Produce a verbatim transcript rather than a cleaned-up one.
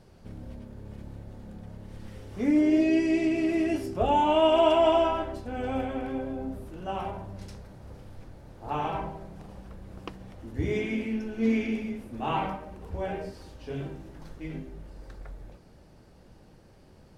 His butterfly, I believe my question is